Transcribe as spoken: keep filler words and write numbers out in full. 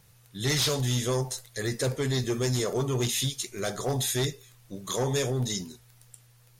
Légende vivante, elle est appelée de manière honorifique la Grande Fée ou Grand-Mère Ondine.